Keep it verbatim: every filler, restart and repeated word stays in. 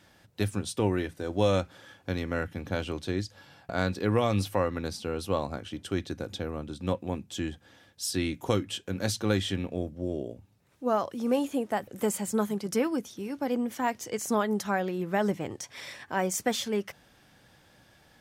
Different story if there were any American casualties. And Iran's foreign minister as well actually tweeted that Tehran does not want to see, quote, an escalation or war. Well, you may think that this has nothing to do with you, but in fact, it's not entirely irrelevant, uh, especially